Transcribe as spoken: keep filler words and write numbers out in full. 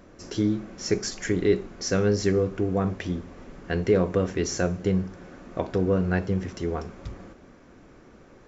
T six three eight seven zero two one P and date of birth is seventeen October nineteen fifty one.